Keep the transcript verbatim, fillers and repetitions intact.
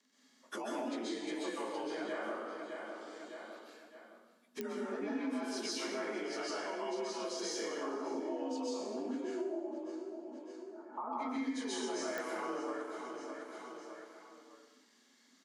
I'll give you the tools I found.